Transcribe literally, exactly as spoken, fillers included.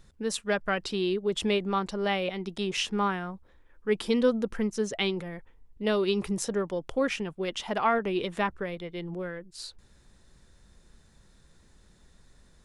This repartee, which made Montalais and De Guiche smile, rekindled the prince's anger, no inconsiderable portion of which had already evaporated in words.